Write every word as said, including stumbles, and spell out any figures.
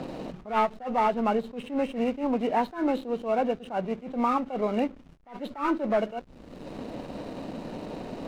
और आप सब आज हमारी इस खुशी में शरीक हैं। मुझे ऐसा महसूस हो रहा है जैसे शादी की तमाम तर रोने पाकिस्तान से बढ़कर